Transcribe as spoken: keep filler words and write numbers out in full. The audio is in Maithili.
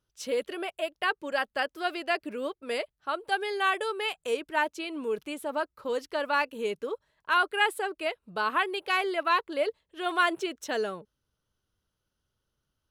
क्षेत्रमे एकटा पुरातत्वविदक रूपमे, हम तमिलनाडुमे एहि प्राचीन मूर्तिसभक खोज करबाक हेतु आ ओकरा सबकेँ बाहर निकालि लेबाक लेल रोमांचित छलहुँ।